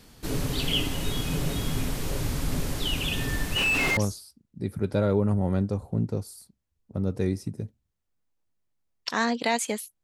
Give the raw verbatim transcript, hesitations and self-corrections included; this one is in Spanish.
Vamos a disfrutar algunos momentos juntos cuando te visite. Ah, gracias.